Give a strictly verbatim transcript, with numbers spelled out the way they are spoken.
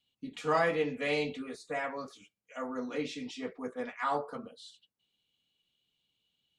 He tried in vain to establish a relationship with an alchemist.